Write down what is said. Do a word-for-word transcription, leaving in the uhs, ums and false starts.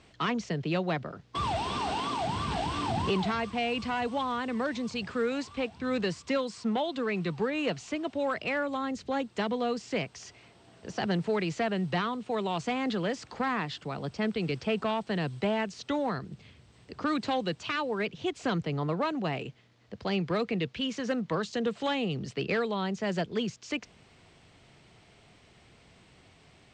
I'm Cynthia Weber. In Taipei, Taiwan, emergency crews picked through the still smoldering debris of Singapore Airlines Flight double oh six. The seven forty-seven bound for Los Angeles crashed while attempting to take off in a bad storm. The crew told the tower it hit something on the runway. The plane broke into pieces and burst into flames. The airline says at least six